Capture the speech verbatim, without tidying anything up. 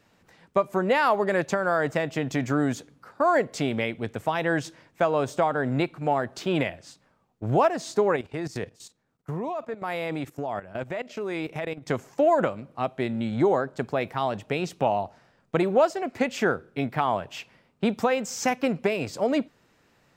But for now, we're going to turn our attention to Drew's current teammate with the Fighters, fellow starter Nick Martinez. What a story his is. Grew up in Miami, Florida, eventually heading to Fordham up in New York to play college baseball. But he wasn't a pitcher in college. He played second base, only